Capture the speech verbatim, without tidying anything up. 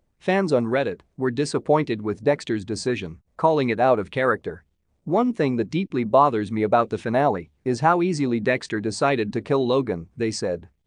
Fans on Reddit were disappointed with Dexter's decision, calling it out of character. "One thing that deeply bothers me about the finale is how easily Dexter decided to kill Logan," they said.